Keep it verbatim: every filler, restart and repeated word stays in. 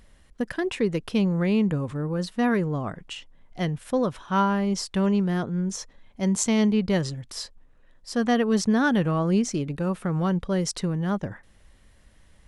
The country the king reigned over was very large, and full of high, stony mountains and sandy deserts, so that it was not at all easy to go from one place to another.